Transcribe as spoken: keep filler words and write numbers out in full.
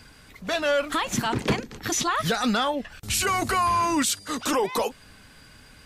Ben er. Hi, schat. En? Geslaagd? Ja, nou. Choco's! Krokant.